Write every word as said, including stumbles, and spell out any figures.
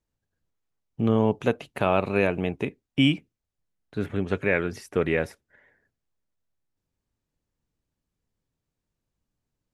No platicaba realmente y entonces fuimos a crear unas historias.